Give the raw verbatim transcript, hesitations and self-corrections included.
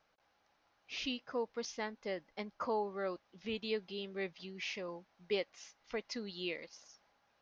She co-presented and co-wrote video game review show "Bits" for two years.